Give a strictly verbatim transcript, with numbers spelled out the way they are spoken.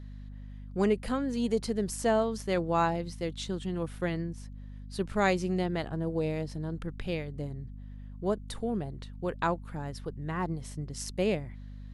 When it comes either to themselves, their wives, their children, or friends, surprising them at unawares and unprepared, then what torment, what outcries, what madness and despair!